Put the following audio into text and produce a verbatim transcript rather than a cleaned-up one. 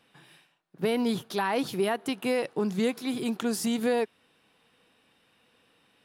wenn ich gleichwertige und wirklich inklusive